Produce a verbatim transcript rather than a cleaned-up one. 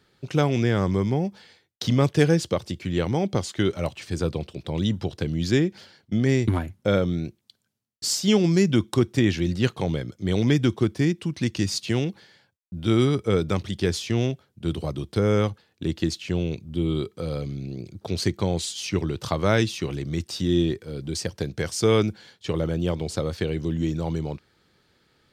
Donc là, on est à un moment qui m'intéresse particulièrement parce que, alors tu fais ça dans ton temps libre pour t'amuser, mais ouais. euh, si on met de côté, je vais le dire quand même, mais on met de côté toutes les questions de, euh, d'implication de droits d'auteur, les questions de euh, conséquences sur le travail, sur les métiers euh, de certaines personnes, sur la manière dont ça va faire évoluer énormément de